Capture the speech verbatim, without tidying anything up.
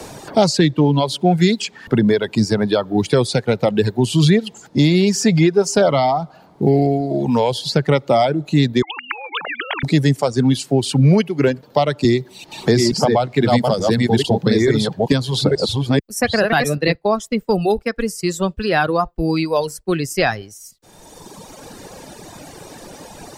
aceitou o nosso convite. Primeira quinzena de agosto é o secretário de Recursos Hídricos e em seguida será o nosso secretário que deu que vem fazendo um esforço muito grande para que esse, esse trabalho que ele vem fazendo com os companheiros tenha sucesso. O secretário André Costa informou que é preciso ampliar o apoio aos policiais.